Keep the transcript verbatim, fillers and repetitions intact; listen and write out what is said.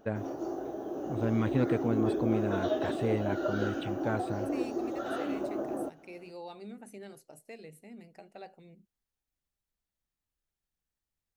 Ya. O sea, me imagino que comes más comida casera, comida hecha en casa. Sí, comida casera hecha en casa, que digo, a mí me fascinan los pasteles, ¿eh? Me encanta la comida.